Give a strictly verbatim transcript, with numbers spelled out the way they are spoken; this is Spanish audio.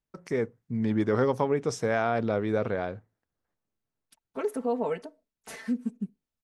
que mi videojuego favorito sea en la vida real. ¿Cuál es tu juego favorito?